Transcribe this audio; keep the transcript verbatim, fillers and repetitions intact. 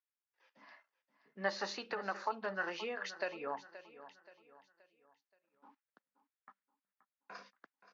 Necessita una font d'energia exterior.